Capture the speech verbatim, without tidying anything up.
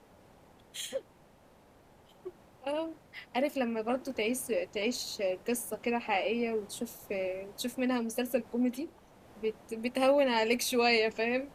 اه. عارف لما برضه تعيش تعيش قصة كده حقيقية، وتشوف تشوف منها مسلسل كوميدي، بت... بتهون عليك شوية، فاهم؟